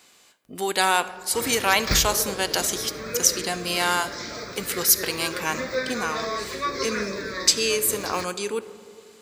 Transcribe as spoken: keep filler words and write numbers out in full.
wo da so viel reingeschossen wird, dass ich das wieder mehr in Fluss bringen kann. Genau. Im Tee sind auch noch die